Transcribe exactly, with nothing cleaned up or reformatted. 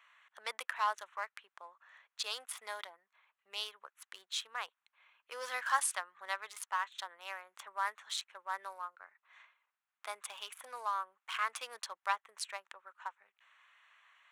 Amid the crowds of work people, Jane Snowdon made what speed she might. It was her custom, whenever dispatched on an errand, to run till she could run no longer, then to hasten along, panting until breath and strength were recovered.